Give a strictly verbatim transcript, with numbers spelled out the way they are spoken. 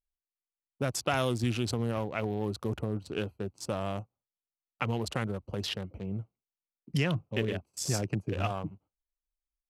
That style is usually something I'll I will always go towards if it's, uh I'm almost trying to replace champagne. Yeah. Oh, yeah. Yeah, It's, I can see that. um